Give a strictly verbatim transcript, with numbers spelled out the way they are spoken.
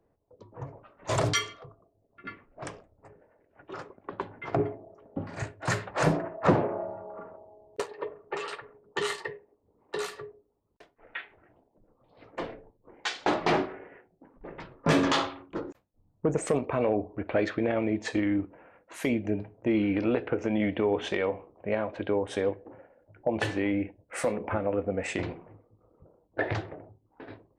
With the front panel replaced, we now need to feed the, the lip of the new door seal, the outer door seal, onto the front panel of the machine.